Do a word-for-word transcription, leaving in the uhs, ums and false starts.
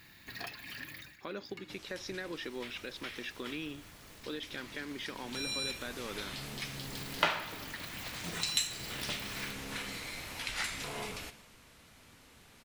حال خوبی که کسی نباشه باهاش قسمتش کنی خودش کم کم میشه عامل حال بد آدم.